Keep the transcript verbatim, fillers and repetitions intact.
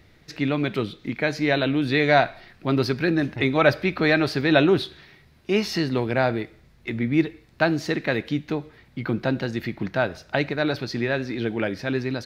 kilómetros y casi ya la luz llega, cuando se prenden en horas pico ya no se ve la luz. Ese es lo grave, vivir tan cerca de Quito y con tantas dificultades. Hay que dar las facilidades y regularizarles de las